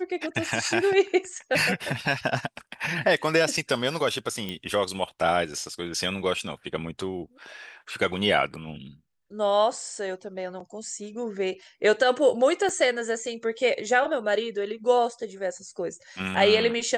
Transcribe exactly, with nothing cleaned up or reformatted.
por que que eu tô assistindo isso? É, quando é assim também, eu não gosto, tipo assim, jogos mortais, essas coisas assim, eu não gosto, não. Fica muito. Fica agoniado. Não... Nossa, eu também eu não consigo ver. Eu tampo muitas cenas assim, porque já o meu marido, ele gosta de ver essas coisas. Aí ele Hum, me chama